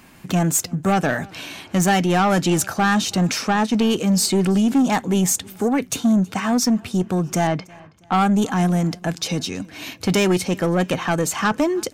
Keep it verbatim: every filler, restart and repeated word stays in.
against brother. His ideologies clashed and tragedy ensued, leaving at least fourteen thousand people dead on the island of Jeju. Today we take a look at how this happened